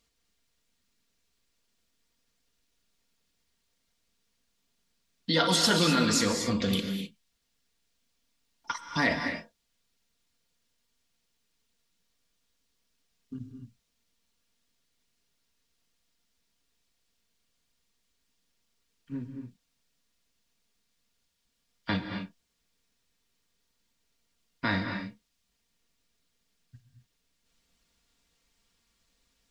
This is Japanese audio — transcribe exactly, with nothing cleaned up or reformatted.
いや、おっしゃる通りなんですよ、本当に。はい。はい。うんうんうんはい。はい。はい。